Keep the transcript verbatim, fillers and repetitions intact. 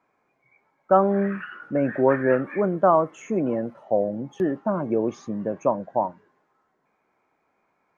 当美国人问到去年同志大游行的状况